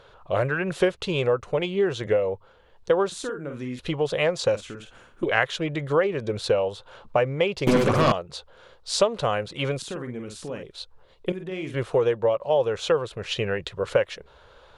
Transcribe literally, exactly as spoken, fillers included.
one hundred fifteen or twenty years ago, there were certain of these people's ancestors who actually degraded themselves by mating with the gods, sometimes even serving them as slaves, in the days before they brought all their service machinery to perfection.